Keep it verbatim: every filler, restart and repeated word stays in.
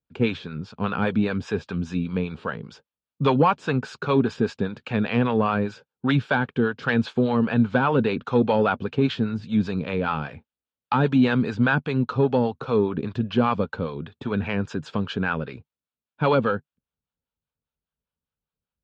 applications on I B M System Z mainframes. The Watsync Code Assistant can analyze, refactor, transform, and validate COBOL applications using A I. I B M is mapping COBOL code into Java code to enhance its functionality. However,